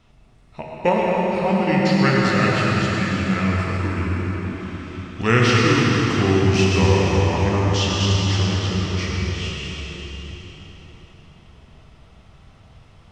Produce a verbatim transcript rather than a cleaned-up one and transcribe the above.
About how many transactions do you have per year? Last year we closed uh, one hundred sixty transactions.